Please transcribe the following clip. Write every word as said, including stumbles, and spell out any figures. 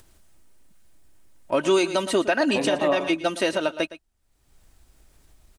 और जो एकदम से होता है ना नीचे आते टाइम एकदम से ऐसा लगता है